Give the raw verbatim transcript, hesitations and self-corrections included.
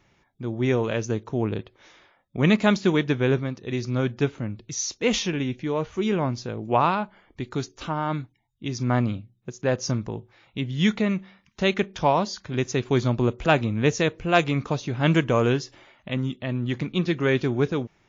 the wheel as they call it. When it comes to web development, it is no different, especially if you are a freelancer. Why? Because time is money. It's that simple. If you can take a task, let's say for example a plugin, let's say a plugin costs you one hundred dollars and you, and you can integrate it with a